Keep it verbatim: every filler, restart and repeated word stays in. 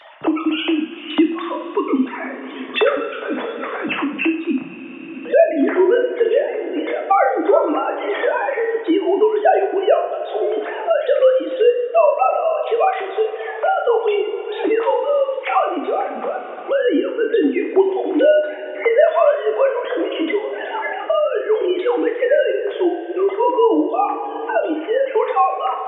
信号不动态，这样才能传出之际。这里出了这两点二装垃圾是爱人，几乎都是家喻户晓的。从小到一岁到大到七八十岁，大家都会随后的找你就安装。我也会根据不同的现在化的观众什么需求，呃，容易消费现在的元素，比如说购物啊，还有一些说唱啊。